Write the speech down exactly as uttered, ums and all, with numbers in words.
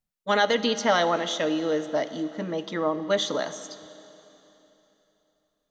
One other detail I want to show you is that you can make your own wish list.